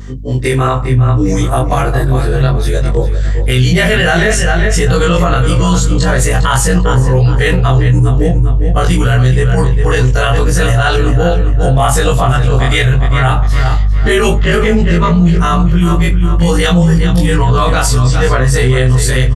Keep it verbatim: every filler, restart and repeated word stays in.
un tema muy aparte de la música. Tipo, en líneas generales, siento que los fanáticos muchas veces hacen o rompen a un grupo, particularmente por, por el trato que se les da al grupo con base a los fanáticos que tienen, ¿verdad? Pero creo que es un tema muy amplio que podríamos discutir en otra ocasión, si te parece bien, no sé.